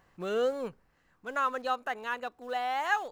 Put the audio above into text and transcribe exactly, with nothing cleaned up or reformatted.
มึงมะนาวมันยอมแต่งงานกับกูแล้ว